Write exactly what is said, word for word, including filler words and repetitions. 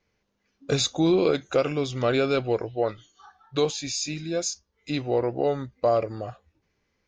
Escudo de Carlos María de Borbón, dos Sicilias y Borbón-Parma.